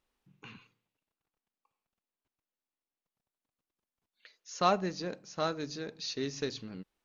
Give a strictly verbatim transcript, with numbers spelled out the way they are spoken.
Sadece sadece şeyi seçmem.